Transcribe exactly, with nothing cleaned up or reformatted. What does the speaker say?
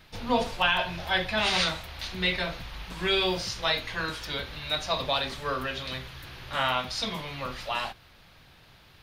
real flat, and I kind of want to make a real slight curve to it, and that's how the bodies were originally. Um, some of them were flat.